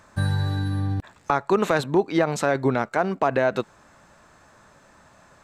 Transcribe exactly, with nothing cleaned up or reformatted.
Akun Facebook yang saya gunakan pada